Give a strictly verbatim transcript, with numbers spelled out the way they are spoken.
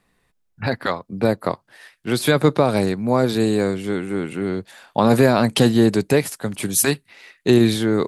D'accord, d'accord. Je suis un peu pareil. Moi, j'ai, euh, je, je, je, on avait un cahier de texte, comme tu le sais, et je,